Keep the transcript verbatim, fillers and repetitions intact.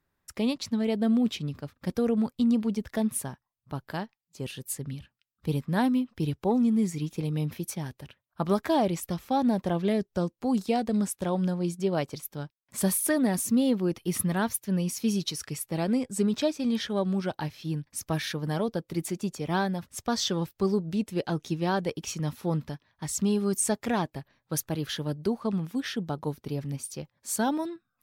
с конечного ряда мучеников, которому и не будет конца, пока держится мир. Перед нами переполненный зрителями амфитеатр. Облака Аристофана отравляют толпу ядом остроумного издевательства. Со сцены осмеивают и с нравственной, и с физической стороны замечательнейшего мужа Афин, спасшего народ от тридцати тиранов, спасшего в пылу битвы Алкивиада и Ксенофонта, осмеивают Сократа, воспарившего духом выше богов древности. Сам он